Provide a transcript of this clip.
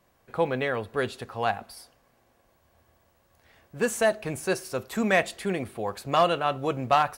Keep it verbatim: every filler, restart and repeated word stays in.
Comanero's bridge to collapse. This set consists of two matched tuning forks mounted on wooden boxes.